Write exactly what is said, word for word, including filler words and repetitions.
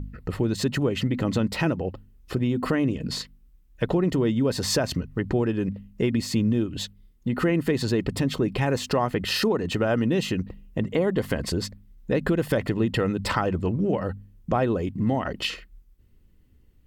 before the situation becomes untenable for the Ukrainians. According to a U S assessment reported in A B C News, Ukraine faces a potentially catastrophic shortage of ammunition and air defenses that could effectively turn the tide of the war by late March.